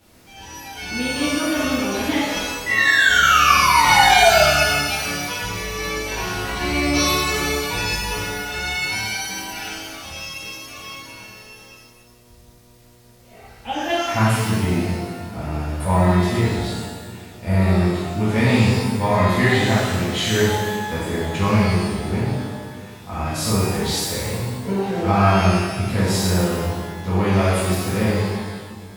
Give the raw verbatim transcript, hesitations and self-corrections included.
Has to be uh, volunteers, and with any volunteers you have to make sure that they're joining the movement uh, so that they're staying, uh, because uh, the way life is today,